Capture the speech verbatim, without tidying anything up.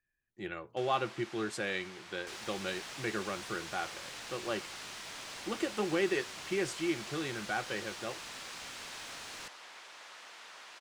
You know, a lot of people are saying that they'll make, make a run for Mbappe. But, like, look at the way that P S G and Kylian Mbappe have dealt